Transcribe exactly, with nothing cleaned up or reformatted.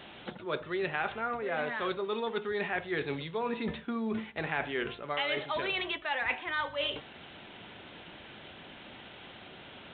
what, three and a half now? Three yeah, so it's a little over three and a half years, and you've only seen two and a half years of our and relationship. And it's only going to get better. I cannot wait.